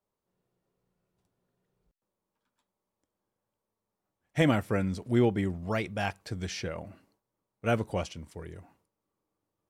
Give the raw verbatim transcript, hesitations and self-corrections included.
Hey, my friends, we will be right back to the show. But I have a question for you.